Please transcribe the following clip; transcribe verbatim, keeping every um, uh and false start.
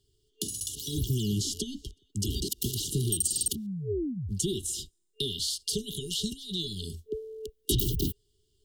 Oké, stop. De eerste hit. Dit is Truckers Radio.